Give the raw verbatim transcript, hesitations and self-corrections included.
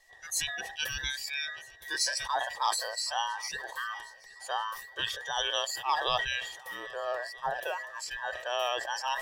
This is not a process. So, we should tell you this.